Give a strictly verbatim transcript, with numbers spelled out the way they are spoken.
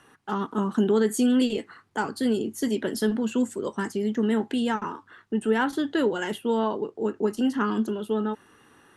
呃呃很多的精力，导致你自己本身不舒服的话，其实就没有必要。主要是对我来说，我我我经常怎么说呢？